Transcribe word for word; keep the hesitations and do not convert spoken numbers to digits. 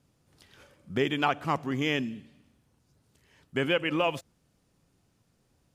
They did not comprehend that every love